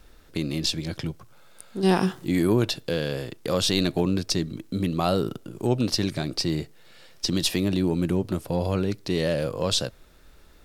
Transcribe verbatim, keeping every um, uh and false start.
en, en svingerklub. Ja. I øvrigt øh, også en af grundene til min meget åbne tilgang til, til mit svingerliv og mit åbne forhold, ikke? Det er også, at